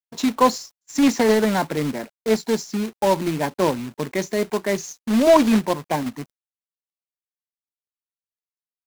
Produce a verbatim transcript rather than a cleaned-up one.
chicos, sí se deben aprender. Esto es sí obligatorio, porque esta época es muy importante.